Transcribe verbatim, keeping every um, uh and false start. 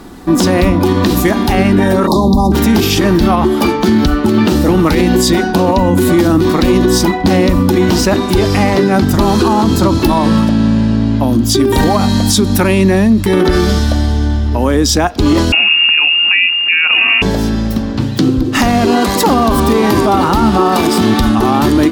Zeit für eine romantische Nacht. Drum redet sie auf für einen Prinzen ein, bis er ihr einen Traumantrag macht. Und sie war zu Tränen gerührt, als er ihr Heirat auf die Bahamas, einmal